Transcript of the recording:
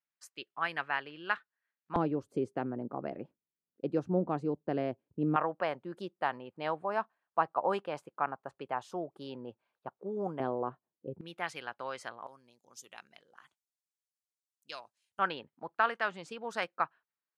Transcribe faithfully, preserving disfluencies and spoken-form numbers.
aina välillä. Mä oon just siis tämmöinen kaveri. Että jos mun kanssa juttelee, niin mä rupeen tykittämään niitä neuvoja, vaikka oikeasti kannattaisi pitää suu kiinni ja kuunnella, että mitä sillä toisella on niin kuin sydämellään. Joo, no niin, mutta tää oli täysin sivuseikka.